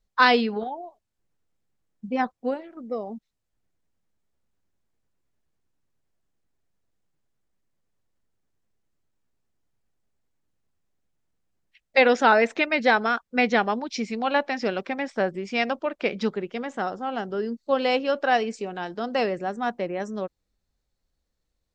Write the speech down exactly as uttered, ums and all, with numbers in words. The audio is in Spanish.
Ahí vos, de acuerdo. Pero sabes que me llama, me llama muchísimo la atención lo que me estás diciendo, porque yo creí que me estabas hablando de un colegio tradicional donde ves las materias normales.